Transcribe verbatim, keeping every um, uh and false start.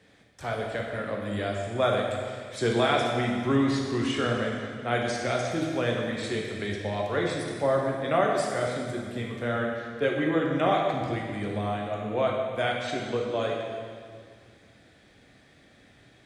Tyler Kepner of The Athletic said last week Bruce, Bruce Sherman, and I discussed his plan to reshape the baseball operations department. In our discussions, it became apparent that we were not completely aligned on what that should look like